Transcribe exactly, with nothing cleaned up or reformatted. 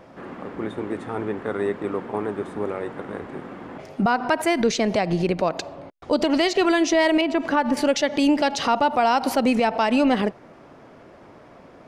और पुलिस उनकी छानबीन कर रही है कि लोग कौन है जो सुबह लड़ाई कर रहे थे। बागपत से दुष्यंत त्यागी की रिपोर्ट। उत्तर प्रदेश के बुलंदशहर में जब खाद्य सुरक्षा टीम का छापा पड़ा तो सभी व्यापारियों में हड़कंप